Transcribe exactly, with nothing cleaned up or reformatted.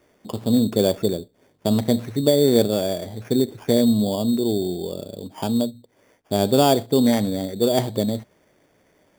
منقسمين كده شلل، فما كانش في بقى غير آه، شلة هشام واندرو و- ومحمد، فدول عرفتهم يعني يعني دول اهدى ناس